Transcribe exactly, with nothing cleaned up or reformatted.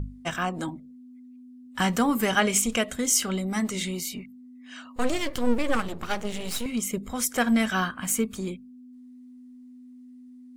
vers Adam. Adam verra les cicatrices sur les mains de Jésus. Au lieu de tomber dans les bras de Jésus, il se prosternera à ses pieds.